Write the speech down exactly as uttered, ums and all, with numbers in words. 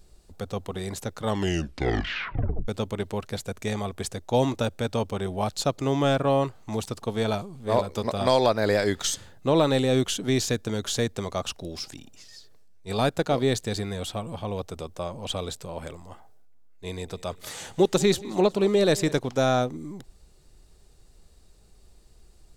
Petopodin Instagramiin, petopodipodcast at gmail piste com tai Petopodin WhatsApp-numeroon. Muistatko vielä? vielä no, tota, nolla neljä yksi nolla neljä yksi viisi seitsemän yksi seitsemän kaksi kuusi viisi. Niin laittakaa viestiä sinne, jos haluatte tota, osallistua ohjelmaan. Niin, niin, tota. Mutta siis mulla tuli mieleen siitä, kun tämä